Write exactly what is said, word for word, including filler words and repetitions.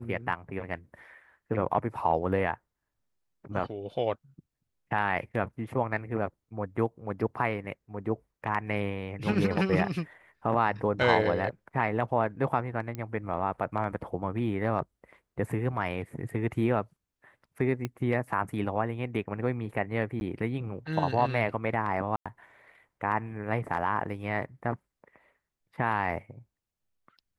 เสียตังค์ซื้อเหมือนกันคือแบบเอาไปเผาเลยอ่ะแบบโอ้โหโหดใช่คือแบบช่วงนั้นคือแบบหมดยุคหมดยุคไพ่เนี่ยหมดยุคการในโรงเรียนผมเลยอ่ะเพราะว่าโดนเอเผาหมดแล้วอใช่แล้วพอด้วยความที่ตอนนั้นยังเป็นแบบว่าประมาณประถมอะพี่แล้วแบบจะซื้อใหม่ซื้อซื้อทีแบบซื้อทีละสามสี่ร้อยอะไรเงี้ยเด็กมันก็ไม่มีกันใช่ไหมพี่แล้วยิ่งขอพ่ออืมอืมแม่ก็ไม่ได้เพราะว่าการไร้สาระอะไรเงี้ยถ้าใช่